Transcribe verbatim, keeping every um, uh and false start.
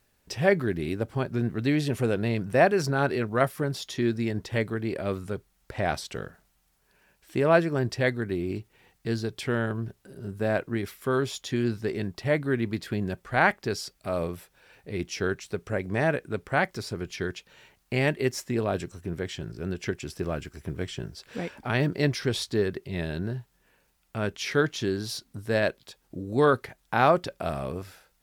Integrity, the point, the, the reason for the name, that is not in reference to the integrity of the pastor. Theological integrity is a term that refers to the integrity between the practice of a church, the pragmatic, the practice of a church, and its theological convictions, and the church's theological convictions. Right. I am interested in uh, churches that work out of